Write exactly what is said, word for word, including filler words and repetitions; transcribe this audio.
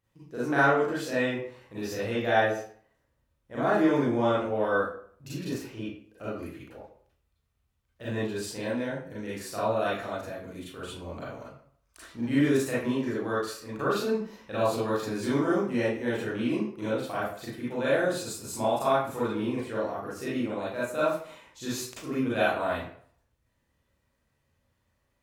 Doesn't matter what they're saying, and just say, hey guys, am I the only one, or do you just hate ugly people? And then just stand there and make solid eye contact with each person one by one. And you do this technique because it works in person. It also works in a Zoom room. You enter a meeting, you know, there's five, six people there. It's just the small talk before the meeting. If you're an awkward city, you don't like that stuff, just leave with that line.